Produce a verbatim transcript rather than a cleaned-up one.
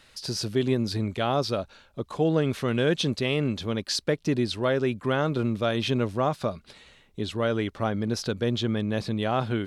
to civilians in Gaza are calling for an urgent end to an expected Israeli ground invasion of Rafah. Israeli Prime Minister Benjamin Netanyahu